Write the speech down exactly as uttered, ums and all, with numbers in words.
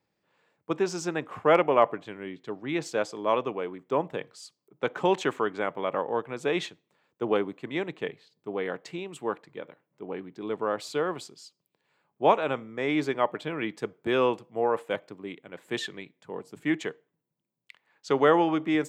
But this is an incredible opportunity to reassess a lot of the way we've done things. The culture, for example, at our organization, the way we communicate, the way our teams work together, the way we deliver our services. What an amazing opportunity to build more effectively and efficiently towards the future. So where will we be in